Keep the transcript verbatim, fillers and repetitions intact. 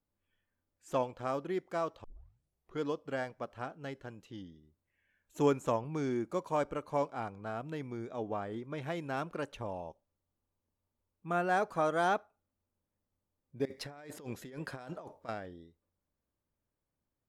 สองเท้ารีบก้าวถอยเพื่อลดแรงปะทะในทันทีส่วนสองมือก็คอยประคองอ่างน้ำในมือเอาไว้ไม่ให้น้ำกระชอกมาแล้วขอรับเด็กชายส่งเสียงขานออกไป